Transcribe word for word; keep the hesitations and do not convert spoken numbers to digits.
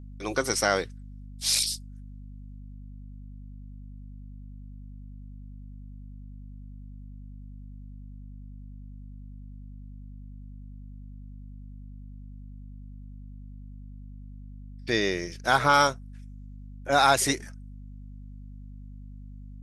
Nunca se sabe. Sí, ajá. Ah, sí,